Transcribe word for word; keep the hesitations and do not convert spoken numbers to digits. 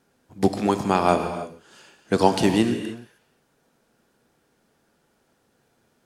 Beaucoup moins que Marave. Le grand Kevin,